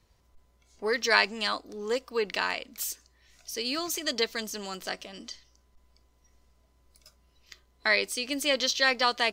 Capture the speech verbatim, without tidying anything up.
we're dragging out liquid guides. So you'll see the difference in one second. Alright, so you can see I just dragged out that